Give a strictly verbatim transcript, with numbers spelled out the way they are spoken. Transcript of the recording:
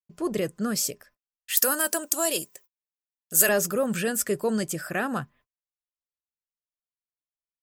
пудрят носик. Что она там творит? За разгром в женской комнате храма